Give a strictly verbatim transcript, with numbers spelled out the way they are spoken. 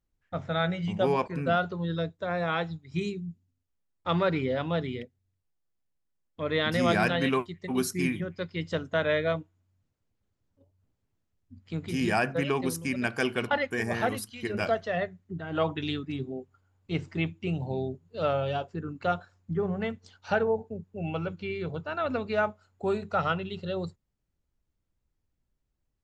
अफरानी जी का वो वो अपन। किरदार तो मुझे लगता है आज भी अमर ही है, अमर ही है। और ये आने जी वाली आज ना भी जाने लोग कितनी उसकी। पीढ़ियों तक ये चलता रहेगा। क्योंकि जी जिस आज भी तरह लोग से उन उसकी लोगों ने नकल हर एक करते हैं हर एक उस चीज उनका, किरदार। चाहे डायलॉग डिलीवरी हो, स्क्रिप्टिंग हो, अ, या फिर उनका जो उन्होंने हर वो, मतलब कि होता है ना, मतलब कि आप कोई कहानी लिख रहे हो,